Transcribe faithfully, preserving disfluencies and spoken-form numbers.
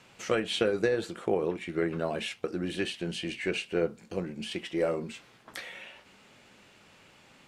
Right, so there's the coil, which is very nice, but the resistance is just uh, one hundred sixty ohms.